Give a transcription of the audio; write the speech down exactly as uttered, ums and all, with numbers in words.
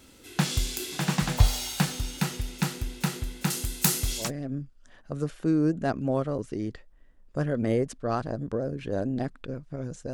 Poem of the food that mortals eat, but her maids brought ambrosia and nectar for herself.